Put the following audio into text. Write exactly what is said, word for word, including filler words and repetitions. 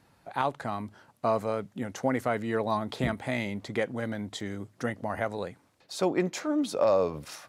outcome of a you know twenty-five year long campaign to get women to drink more heavily. So in terms of